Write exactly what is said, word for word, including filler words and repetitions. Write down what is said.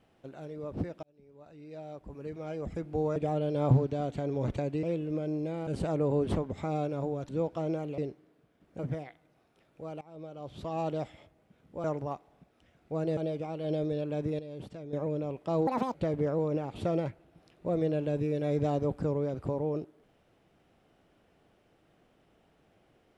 الآن يوفقني وإياكم لما يحب ويجعلنا هداة مهتدين علما نسأله سبحانه وترزقنا العلم نفع والعمل الصالح ويرضى، وأن يجعلنا من الذين يستمعون القول يتبعون أحسنه، ومن الذين إذا ذكروا يذكرون.